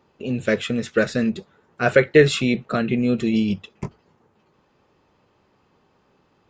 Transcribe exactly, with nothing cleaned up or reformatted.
infection is present, affected sheep continue to eat.